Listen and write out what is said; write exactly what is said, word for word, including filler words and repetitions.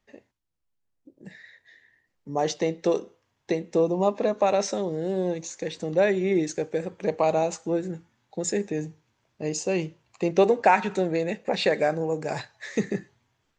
Mas tem, to, tem toda uma preparação antes, questão da isca, pre- preparar as coisas, né? Com certeza. É isso aí. Tem todo um cardio também, né? Pra chegar no lugar.